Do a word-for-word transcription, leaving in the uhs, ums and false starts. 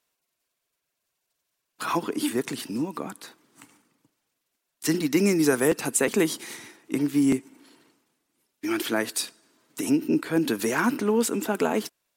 Brauche ich wirklich nur Gott? Sind die Dinge in dieser Welt tatsächlich irgendwie, wie man vielleicht denken könnte, wertlos im Vergleich